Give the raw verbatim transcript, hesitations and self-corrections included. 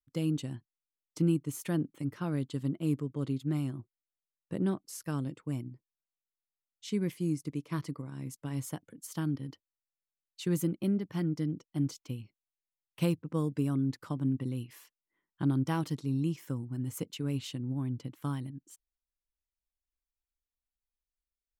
danger, to need the strength and courage of an able-bodied male, but not Scarlet Wynn. She refused to be categorized by a separate standard. She was an independent entity, capable beyond common belief, and undoubtedly lethal when the situation warranted violence.